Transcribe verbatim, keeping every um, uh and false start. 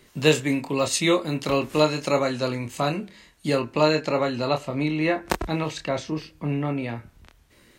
Desvinculació entre el Pla de treball de l'infant i el Pla de treball de la família en els casos on no n'hi ha.